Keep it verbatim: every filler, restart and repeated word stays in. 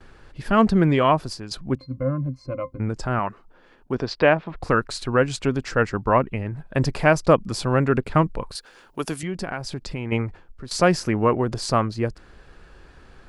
He found him in the offices which the Baron had set up in the town, with a staff of clerks to register the treasure brought in and to cast up the surrendered account books, with a view to ascertaining precisely what were the sums yet.